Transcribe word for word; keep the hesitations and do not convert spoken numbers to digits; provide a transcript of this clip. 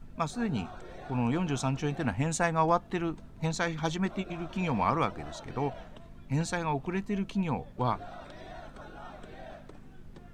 まあ、すでにこのよんじゅうさんちょうえんというのは返済が終わってる、返済始めている企業もあるわけですけど、返済が遅れている企業は